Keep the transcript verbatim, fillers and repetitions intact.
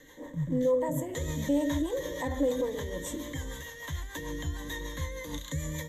লোটাসের day cream apply করে নিয়েছি।